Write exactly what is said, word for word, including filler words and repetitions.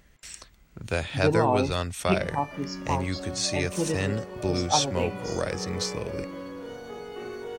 The heather was on fire, and you could see a thin blue smoke rising slowly.